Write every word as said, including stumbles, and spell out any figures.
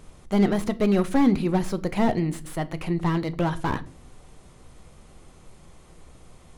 "Then it must have been your friend who rustled the curtains," said the confounded bluffer.